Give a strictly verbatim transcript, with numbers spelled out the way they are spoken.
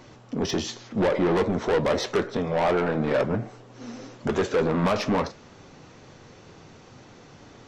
which is what you're looking for by spritzing water in the oven. But this does a much more